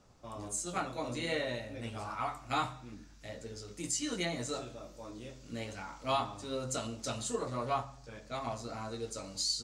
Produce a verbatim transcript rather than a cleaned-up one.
啊，吃饭逛街那个啥了，是吧？嗯。哎，这个是第七十天也是。吃饭逛街。那个啥是吧？就是整整数的时候是吧？对。刚好是啊，这个整十。